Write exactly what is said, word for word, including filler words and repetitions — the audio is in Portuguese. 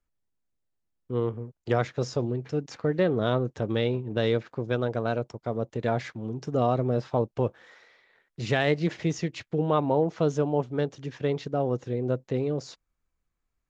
Uhum. E eu acho que eu sou muito descoordenado também. Daí eu fico vendo a galera tocar bateria, eu acho muito da hora, mas eu falo, pô, já é difícil, tipo, uma mão fazer um movimento diferente da outra. Ainda tem os